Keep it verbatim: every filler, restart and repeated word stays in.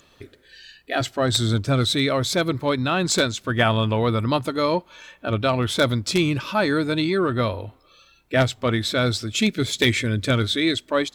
Gas prices in Tennessee are seven point nine cents per gallon lower than a month ago and one dollar seventeen higher than a year ago. Gas Buddy says the cheapest station in Tennessee is priced